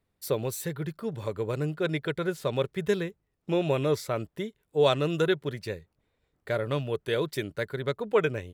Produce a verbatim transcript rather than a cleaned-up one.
ସମସ୍ୟାଗୁଡ଼ିକୁ ଭଗବାନଙ୍କ ନିକଟରେ ସମର୍ପିଦେଲେ ମୋ ମନ ଶାନ୍ତି ଓ ଆନନ୍ଦରେ ପୂରିଯାଏ, କାରଣ ମୋତେ ଆଉ ଚିନ୍ତା କରିବାକୁ ପଡ଼େନାହିଁ।